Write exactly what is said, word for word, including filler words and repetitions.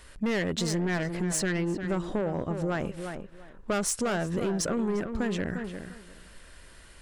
Marriage is a matter concerning the whole of life, whilst love aims only at pleasure.